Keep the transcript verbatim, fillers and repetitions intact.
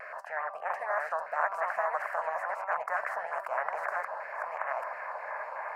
During the International Bats and Hall of Fame induction weekend in